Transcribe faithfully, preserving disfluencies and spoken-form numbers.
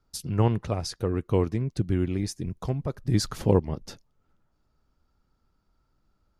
non-classical recording to be released in compact disc format.